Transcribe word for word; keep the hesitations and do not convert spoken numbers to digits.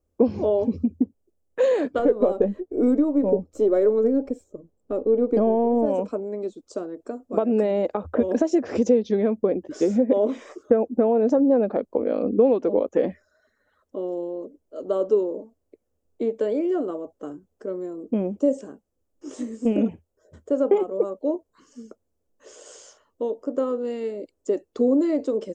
어. 나는 막 맞아. 의료비 어. 복지 막 이런 거 생각했어. 아, 의료비 어. 회사에서 받는 게 좋지 않을까? 막 맞네. 아, 그, 어. 사실 그게 제일 중요한 포인트지. 어. 병, 병원을 삼 년을 갈 거면 넌 어떨 어. 것 같아? 어, 나도 일단 일 년 남았다. 그러면 응. 퇴사. 응. 퇴사 바로 하고 어, 그 다음에 이제 돈을 좀 개,